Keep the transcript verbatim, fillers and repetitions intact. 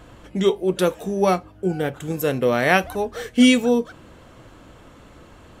ndio utakuwa unatunza ndoa yako. Hivyo